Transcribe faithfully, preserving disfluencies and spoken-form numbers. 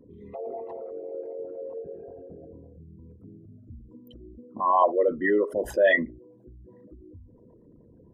Ah, what a beautiful thing.